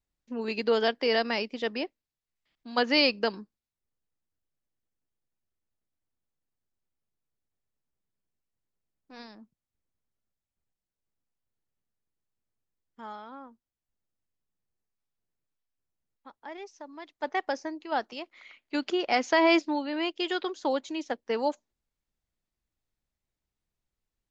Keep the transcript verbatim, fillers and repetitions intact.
Movie की दो हज़ार तेरह में आई थी जब ये। मजे एकदम। हम्म। हाँ। हाँ, अरे समझ पता है पसंद क्यों आती है? क्योंकि ऐसा है इस मूवी में कि जो तुम सोच नहीं सकते वो।